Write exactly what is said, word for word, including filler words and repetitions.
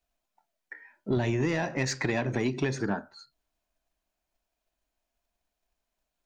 La idea és crear vehicles grans.